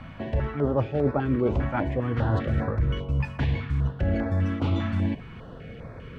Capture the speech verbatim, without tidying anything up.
over the whole bandwidth that driver has to offer.